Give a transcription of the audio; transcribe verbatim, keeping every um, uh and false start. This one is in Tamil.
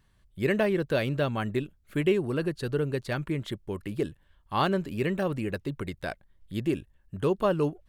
இரண்டாயிரத்து ஐந்தாம் ஆண்டில் ஃபிடே உலக சதுரங்க சாம்பியன்ஷிப் போட்டியில் ஆனந்த் இரண்டாவது இடத்தைப் பிடித்தார், இதில் டோபாலோவ்